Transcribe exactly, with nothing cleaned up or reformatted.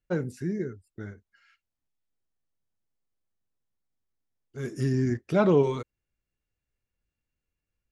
en sí. Este, eh, y claro,